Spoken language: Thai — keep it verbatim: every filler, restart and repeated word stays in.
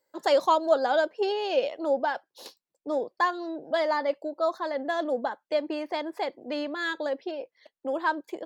ใส่คอมหมดแล้วล่ะพี่ หนูแบบ หนูตั้งเวลาใน Google Calendar หนูแบบเตรียมพรีเซนต์เสร็จดีมากเลยพี่ หนูทำ ท